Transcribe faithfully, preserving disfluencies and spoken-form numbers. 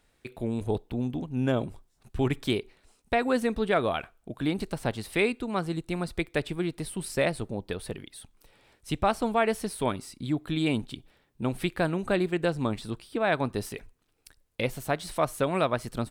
Com um rotundo não. Por quê? Pega o exemplo de agora. O cliente está satisfeito, mas ele tem uma expectativa de ter sucesso com o teu serviço. Se passam várias sessões e o cliente não fica nunca livre das manchas, o que, que vai acontecer? Essa satisfação ela vai se transformar